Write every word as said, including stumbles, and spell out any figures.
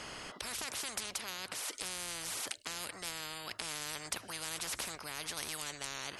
Perfection Detox is out now, and we want to just congratulate you on that.